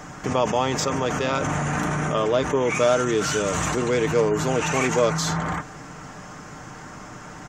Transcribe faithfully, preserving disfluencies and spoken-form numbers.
About buying something like that, uh, LiPo battery is a good way to go. It was only twenty bucks.